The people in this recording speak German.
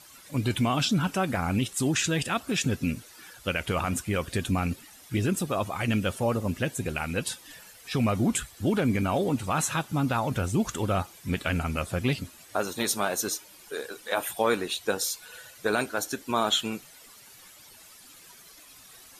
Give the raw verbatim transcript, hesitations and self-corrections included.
Und Dithmarschen hat da gar nicht so schlecht abgeschnitten. Redakteur Hans-Georg Dittmann, wir sind sogar auf einem der vorderen Plätze gelandet. Schon mal gut. Wo denn genau und was hat man da untersucht oder miteinander verglichen? Also zunächst mal, es ist äh, erfreulich, dass der Landkreis Dithmarschen